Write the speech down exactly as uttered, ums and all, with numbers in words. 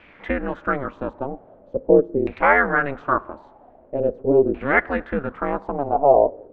Longitudinal stringer system supports the entire running surface, and it's welded directly to the transom in the hull